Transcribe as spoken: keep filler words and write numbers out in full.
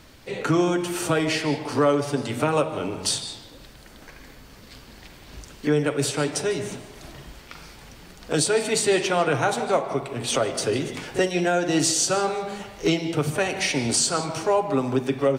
good facial growth and development, you end up with straight teeth. And so if you see a child who hasn't got quick, straight teeth, then you know there's some imperfection, some problem with the growth